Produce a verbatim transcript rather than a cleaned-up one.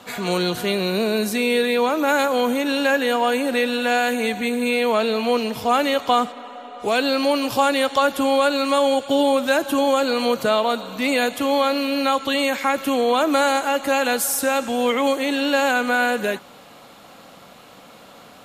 لحم الخنزير وما أهل لغير الله به والمنخنقة والمنخنقة والموقوذة والمتردية والنطيحة وما أكل السبع إلا ما ذكر